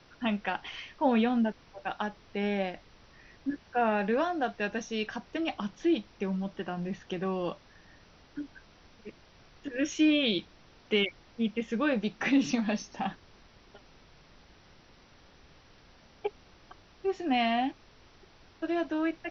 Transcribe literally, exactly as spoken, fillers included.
なんか本を読んだことがあって、なんかルワンダって私勝手に暑いって思ってたんですけど、なんか涼しいって聞いてすごいびっくりしました。ですね。それはどういった